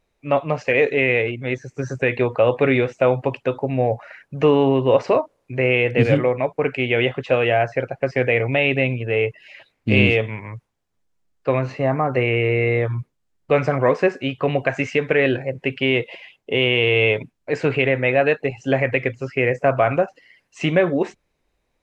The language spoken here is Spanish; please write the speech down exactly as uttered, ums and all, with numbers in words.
No, no sé, eh, y me dices tú si estoy equivocado, pero yo estaba un poquito como dudoso de, de Ujú. verlo, ¿no? Porque yo había escuchado ya ciertas canciones de Iron Maiden y de, Mm, em, ¿cómo se llama? De Guns N' Roses, y como casi siempre la gente que eh, sugiere Megadeth es la gente que sugiere estas bandas. Sí me gusta,